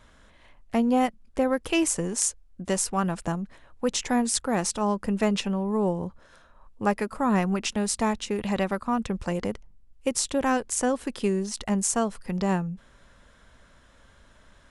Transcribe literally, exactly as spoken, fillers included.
And yet there were cases, this one of them, which transgressed all conventional rule. Like a crime which no statute had ever contemplated, it stood out self-accused and self-condemned.